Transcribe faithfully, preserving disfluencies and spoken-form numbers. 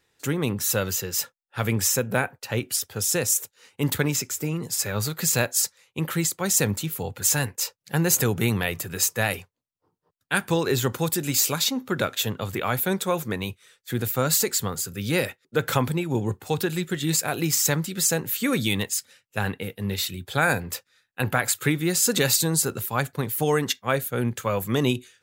Streaming services. Having said that, tapes persist. In twenty sixteen, sales of cassettes increased by seventy-four percent, and they're still being made to this day. Apple is reportedly slashing production of the iPhone twelve mini through the first six months of the year. The company will reportedly produce at least seventy percent fewer units than it initially planned, and backs previous suggestions that the five point four inch iPhone twelve mini